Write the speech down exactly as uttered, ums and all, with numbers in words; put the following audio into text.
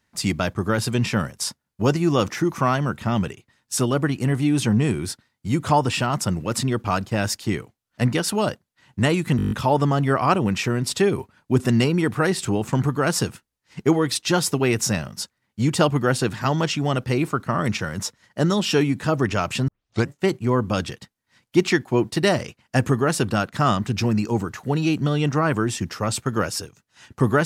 To you by Progressive Insurance. Whether you love true crime or comedy, celebrity interviews or news, you call the shots on what's in your podcast queue. And guess what? Now you can call them on your auto insurance too with the Name Your Price tool from Progressive. It works just the way it sounds. You tell Progressive how much you want to pay for car insurance, and they'll show you coverage options that fit your budget. Get your quote today at Progressive dot com to join the over twenty-eight million drivers who trust Progressive. Progressive